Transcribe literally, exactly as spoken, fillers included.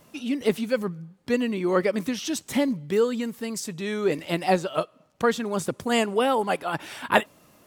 You, if you've ever been in New York, I mean, there's just ten billion things to do, and, and as a person who wants to plan well, my God, I,